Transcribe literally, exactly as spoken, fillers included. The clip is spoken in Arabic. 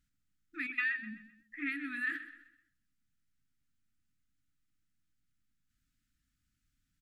بجد حلو ده.